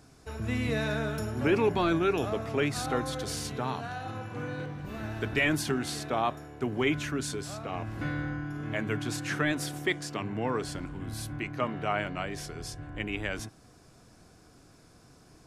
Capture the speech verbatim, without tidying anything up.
Little by little, the place starts to stop. The dancers stop, the waitresses stop, and they're just transfixed on Morrison, who's become Dionysus, and he has